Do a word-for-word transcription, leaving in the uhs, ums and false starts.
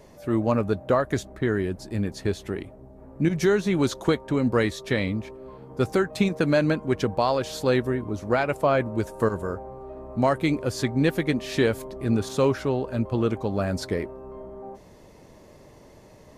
through one of the darkest periods in its history. New Jersey was quick to embrace change. The thirteenth Amendment, which abolished slavery, was ratified with fervor, marking a significant shift in the social and political landscape.